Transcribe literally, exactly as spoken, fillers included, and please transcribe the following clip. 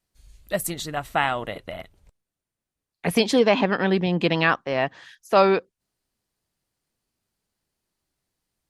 essentially they've failed at that. Essentially, they haven't really been getting out there. So